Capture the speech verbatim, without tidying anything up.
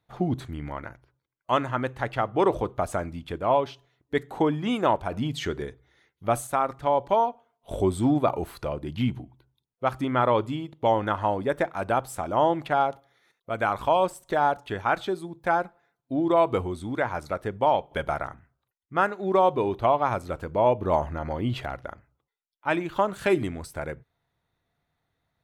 پوت میماند. آن همه تکبر و خودپسندی که داشت به کلی ناپدید شده و سر تا پا خضوع و افتادگی بود. وقتی مرا دید با نهایت ادب سلام کرد و درخواست کرد که هر چه زودتر او را به حضور حضرت باب ببرم. من او را به اتاق حضرت باب راهنمایی کردم. علی خان خیلی مضطرب